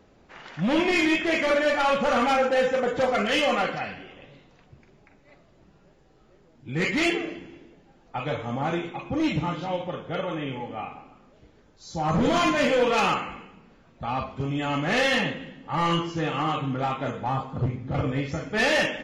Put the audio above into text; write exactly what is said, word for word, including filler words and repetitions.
मुन्नी नीति करने का अवसर हमारे देश के बच्चों का नहीं होना चाहिए। लेकिन अगर हमारी अपनी भाषाओं पर गर्व नहीं होगा, स्वाभिमान नहीं होगा, तो आप दुनिया में आंख से आंख मिलाकर बात कभी कर नहीं सकते।